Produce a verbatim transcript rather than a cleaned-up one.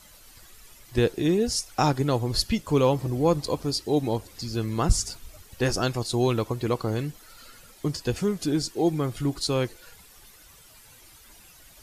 Der ist... Ah, genau, vom Speedcola-Raum von Wardens Office oben auf diesem Mast. Der ist einfach zu holen, da kommt ihr locker hin. Und der fünfte ist oben beim Flugzeug.